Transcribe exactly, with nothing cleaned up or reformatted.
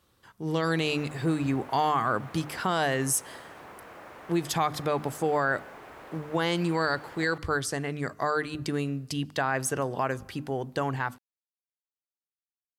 learning who you are, because we've talked about before, when you are a queer person and you're already doing deep dives that a lot of people don't have